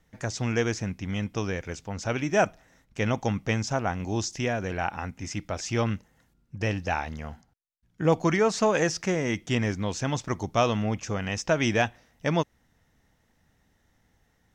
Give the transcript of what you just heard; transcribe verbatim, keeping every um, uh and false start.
acaso un leve sentimiento de responsabilidad que no compensa la angustia de la anticipación del daño. Lo curioso es que quienes nos hemos preocupado mucho en esta vida hemos